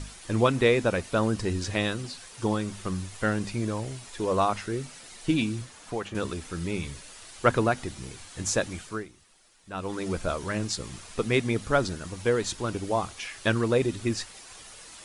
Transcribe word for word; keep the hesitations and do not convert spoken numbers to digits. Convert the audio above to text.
And one day that I fell into his hands, going from Ferentino to Alatri, he, fortunately for me, recollected me and set me free, not only without ransom, but made me a present of a very splendid watch, and related his